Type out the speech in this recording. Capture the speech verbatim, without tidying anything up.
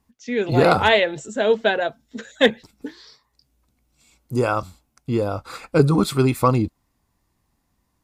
She was like, yeah. I am so fed up. yeah, yeah. And what's really funny